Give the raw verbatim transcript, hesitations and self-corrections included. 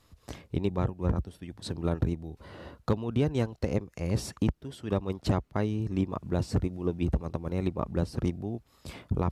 Ini baru dua ratus tujuh puluh sembilan ribu. Kemudian yang T M S itu sudah mencapai lima belas ribu lebih teman-teman ya, lima belas ribu